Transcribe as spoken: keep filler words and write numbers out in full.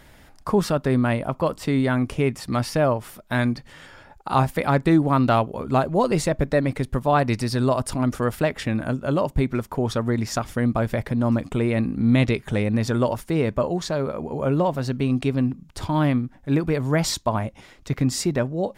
Of course I do, mate. I've got two young kids myself, and I think I do wonder, like, what this epidemic has provided is a lot of time for reflection. A, a lot of people, of course, are really suffering both economically and medically, and there's a lot of fear, but also a, a lot of us are being given time, a little bit of respite to consider what